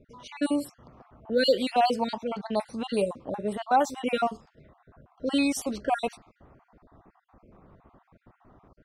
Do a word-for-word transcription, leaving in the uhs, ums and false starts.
choose what you guys want for the next video. Like I said last video, please subscribe